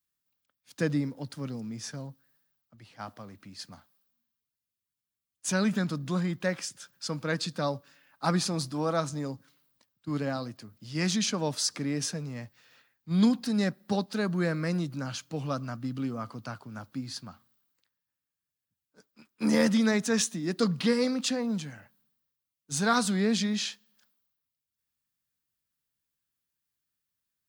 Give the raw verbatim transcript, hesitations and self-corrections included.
Vtedy im otvoril mysel, aby chápali písma. Celý tento dlhý text som prečítal, aby som zdôraznil tú realitu. Ježišovo vzkriesenie nutne potrebuje meniť náš pohľad na Bibliu ako takú, na písma. Nie jedinej cesty. Je to game changer. Zrazu Ježiš